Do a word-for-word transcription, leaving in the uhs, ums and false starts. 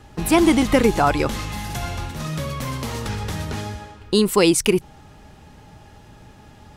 Aziende del territorio. Info e iscrizioni.